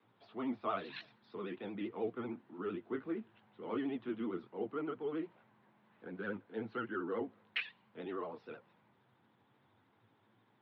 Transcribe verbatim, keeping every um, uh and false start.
swing sides so they can be opened really quickly. So all you need to do is open the pulley and then insert your rope and you're all set.